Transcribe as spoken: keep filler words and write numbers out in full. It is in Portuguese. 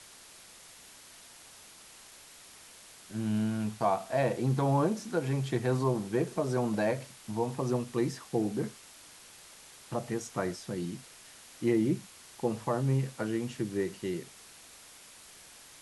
Hum, tá. É, então antes da gente resolver fazer um deck, vamos fazer um placeholder para testar isso aí. E aí, conforme a gente vê que